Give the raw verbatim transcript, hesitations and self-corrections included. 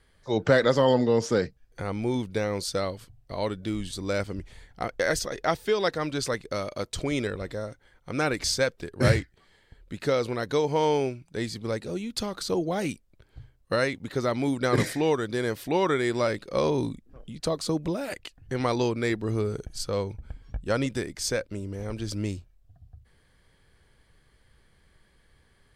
Oh, Pac, that's all I'm gonna say. I moved down south. All the dudes used to laugh at me. I, it's like, I feel like I'm just like a, a tweener. Like I, I'm not accepted, right? Because when I go home, they used to be like, "Oh, you talk so white," right? Because I moved down to Florida. And then in Florida, they like, "Oh, you talk so black in my little neighborhood." So y'all need to accept me, man. I'm just me.